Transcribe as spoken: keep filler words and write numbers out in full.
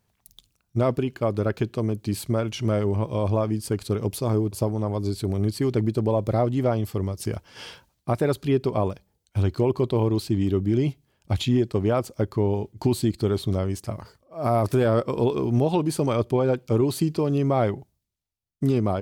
napríklad raketomety Smerč majú hlavice, ktoré obsahujú samonavádzaciu muníciu, tak by to bola pravdivá informácia. A teraz príde to ale. Ale koľko toho Rusi vyrobili a či je to viac ako kusy, ktoré sú na výstavách. A teda mohol by som aj odpovedať, Rusi to nemajú. Nemajú.